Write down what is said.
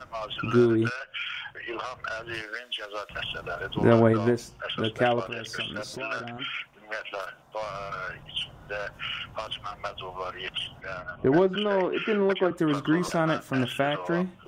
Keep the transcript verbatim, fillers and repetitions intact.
gooey. That way this, the caliper has something to slide on. There was no, it didn't look like there was grease on it from the factory.